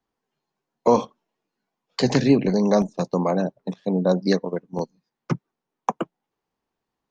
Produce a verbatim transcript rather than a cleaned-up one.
Oh, qué terrible venganza tomará el general Diego Bermúdez.